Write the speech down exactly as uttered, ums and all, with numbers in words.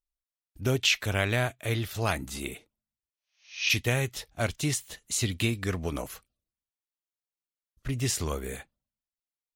Дочь короля Эльфландии. Читает артист Сергей Горбунов. Предисловие.